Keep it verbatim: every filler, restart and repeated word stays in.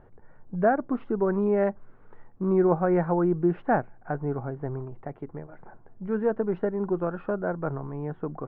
در پشتیبانی نیروهای هوایی بیشتر از نیروهای زمینی تاکید می‌ورزند. جزئیات بیشتر این گزارش را در برنامه صبحگاه